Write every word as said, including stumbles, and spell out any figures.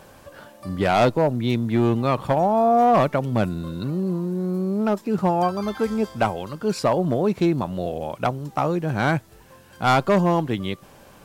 Vợ của ông Diêm Vương khó ở trong mình, nó cứ ho, nó cứ nhức đầu, nó cứ sổ mũi khi mà mùa đông tới đó hả. À, có hôm thì nhiệt